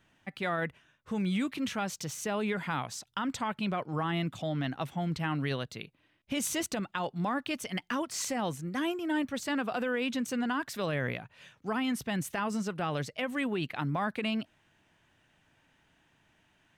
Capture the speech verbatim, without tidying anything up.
backyard whom you can trust to sell your house. I'm talking about Ryan Coleman of Hometown Realty. His system outmarkets and outsells ninety-nine percent of other agents in the Knoxville area. Ryan spends thousands of dollars every week on marketing